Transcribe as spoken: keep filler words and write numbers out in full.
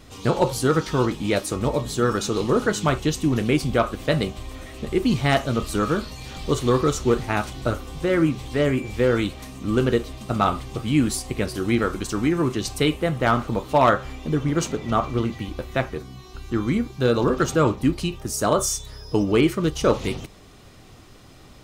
No observatory yet, so no observer, so the lurkers might just do an amazing job defending. Now, if he had an observer, those lurkers would have a very, very, very limited amount of use against the Reaver, because the Reaver would just take them down from afar, and the Reavers would not really be effective. The, Re the, the lurkers, though, do keep the Zealots away from the choke. They